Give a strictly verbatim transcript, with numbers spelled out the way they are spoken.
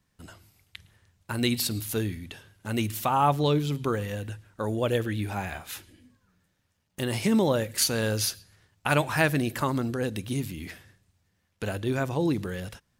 I need some food. I need five loaves of bread or whatever you have. And Ahimelech says, I don't have any common bread to give you, but I do have holy bread.